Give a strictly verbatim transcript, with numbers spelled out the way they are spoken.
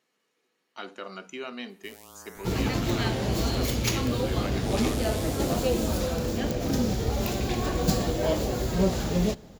Alternativamente, se podría